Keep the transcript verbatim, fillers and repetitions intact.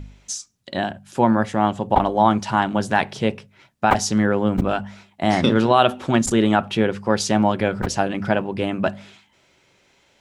uh, former Toronto football in a long time was that kick by Samir Lumumba. And there was a lot of points leading up to it. Of course, Samuel Gilchrist had an incredible game, but